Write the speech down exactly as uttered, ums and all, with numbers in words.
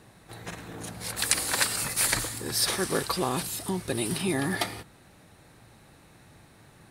this hardware cloth opening here.